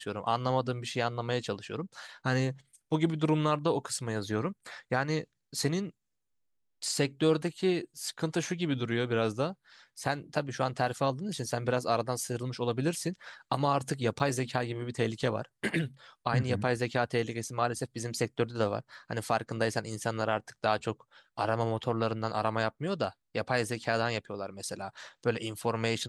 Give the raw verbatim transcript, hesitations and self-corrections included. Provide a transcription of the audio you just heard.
çalışıyorum. Anlamadığım bir şeyi anlamaya çalışıyorum. Hani bu gibi durumlarda o kısma yazıyorum. Yani senin sektördeki sıkıntı şu gibi duruyor biraz da. Sen tabii şu an terfi aldığın için sen biraz aradan sıyrılmış olabilirsin. Ama artık yapay zeka gibi bir tehlike var. Hı Aynı hı. yapay zeka tehlikesi maalesef bizim sektörde de var. Hani farkındaysan insanlar artık daha çok arama motorlarından arama yapmıyor da yapay zekadan yapıyorlar mesela. Böyle information